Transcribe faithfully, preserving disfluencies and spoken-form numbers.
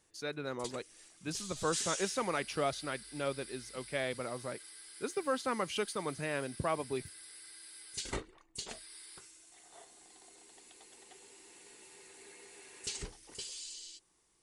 said to them, I was like, this is the first time, it's someone I trust and I know that is okay, but I was like, this is the first time I've shook someone's hand and probably